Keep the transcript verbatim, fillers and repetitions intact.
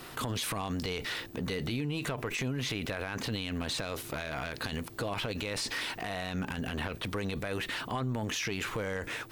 comes from the the, the unique opportunity that Anthony and myself uh, kind of got, I guess, um, and, and helped to bring about on Monk Street, where